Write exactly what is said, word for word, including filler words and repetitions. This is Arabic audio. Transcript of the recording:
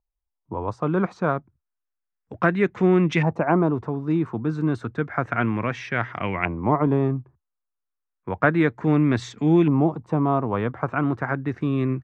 ووصل للحساب. وقد يكون جهة عمل وتوظيف وبزنس وتبحث عن مرشح أو عن معلن، وقد يكون مسؤول مؤتمر ويبحث عن متحدثين،